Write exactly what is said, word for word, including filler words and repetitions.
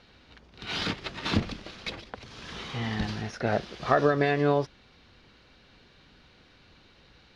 And it's got hardware manuals.